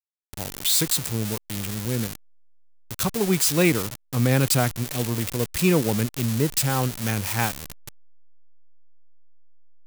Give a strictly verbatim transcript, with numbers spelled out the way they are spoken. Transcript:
six of whom were Asian women. A couple of weeks later, a man attacked an elderly Filipino woman in Midtown Manhattan.